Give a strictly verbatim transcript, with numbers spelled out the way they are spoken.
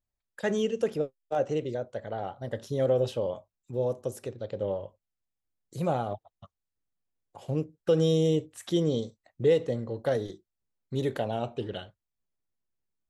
他にいるときはテレビがあったから、なんか金曜ロードショー、ぼーっとつけてたけど、今、本当に月にれいてんごかい見るかなってぐらい。